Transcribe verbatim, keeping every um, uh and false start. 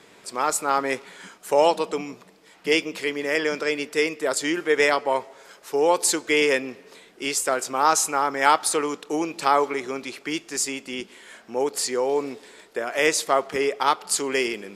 Die Massnahme fordert, um gegen kriminelle und renitente Asylbewerber vorzugehen, ist als Maßnahme absolut untauglich und ich bitte Sie, die Motion der S V P abzulehnen.